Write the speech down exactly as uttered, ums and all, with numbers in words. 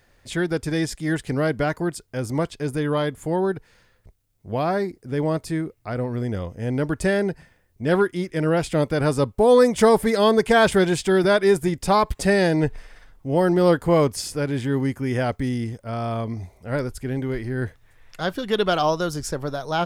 Sure that today's skiers can ride backwards as much as they ride forward. Why they want to, I don't really know. And number ten, never eat in a restaurant that has a bowling trophy on the cash register. That is the top ten Warren Miller quotes. That is your weekly happy. Um, all right, let's get into it here. I feel good about all those except for that last